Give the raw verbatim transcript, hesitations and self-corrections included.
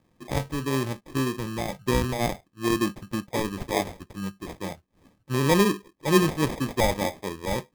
after they have proven that they're not worthy to be part of this roster to make this run. I mean, let me, let me just list these guys out for you, right?